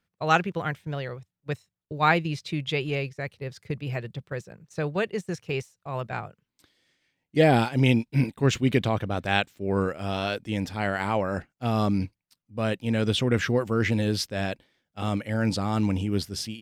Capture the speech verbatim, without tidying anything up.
a lot of people aren't familiar with, with why these two J E A executives could be headed to prison. So what is this case all about? Yeah, I mean, of course, we could talk about that for uh, the entire hour. Um, but, you know, the sort of short version is that um, Aaron Zahn, when he was the C